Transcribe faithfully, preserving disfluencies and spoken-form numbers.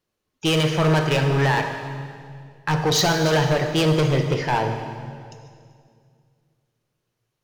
Tiene forma triangular, acusando las vertientes del tejado.